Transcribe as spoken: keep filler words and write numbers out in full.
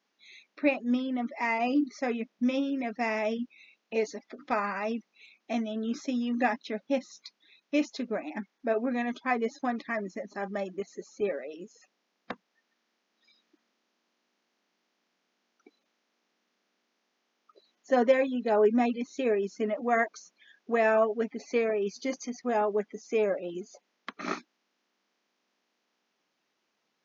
print mean of A. So your mean of A is a five, and then you see you've got your hist histogram. But we're going to try this one time since I've made this a series. So there you go. We made a series, and it works well with the series, just as well with the series.